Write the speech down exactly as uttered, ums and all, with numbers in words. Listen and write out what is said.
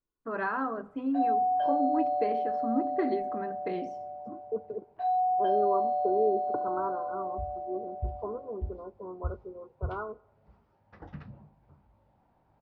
litoral, assim, eu como muito peixe, eu sou muito feliz comendo peixe. É, eu amo peixe, camarão, assim, a gente come muito, né? Como eu moro aqui no litoral.